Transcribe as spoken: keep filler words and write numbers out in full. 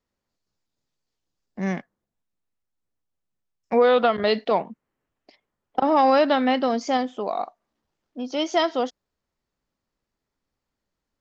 嗯，我有点没懂，等会儿我有点没懂线索，你这线索是